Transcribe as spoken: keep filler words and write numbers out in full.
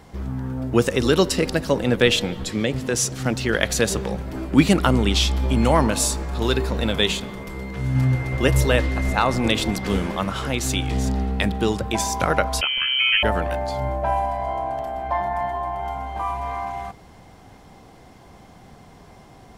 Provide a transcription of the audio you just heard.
With a little technical innovation to make this frontier accessible, we can unleash enormous political innovation. Let's let a thousand nations bloom on the high seas and build a startup government.